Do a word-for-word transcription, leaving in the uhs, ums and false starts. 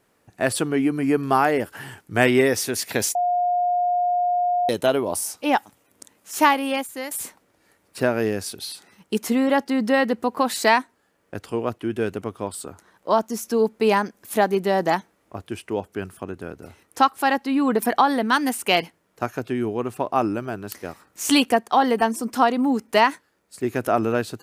er så mye, mye mer med Jesus Kristus. Heter du oss? Ja. Kjære Jesus. Kjære Jesus. Jeg tror at du døde på korset. Jeg tror at du døde på korset. Og at du sto opp igjen fra de døde. At du sto opp igjen fra de døde. Takk for at du gjorde det for alle mennesker. Takk at du gjorde det for alle mennesker. Slik at alle de som tar imot det. Slik at alle de som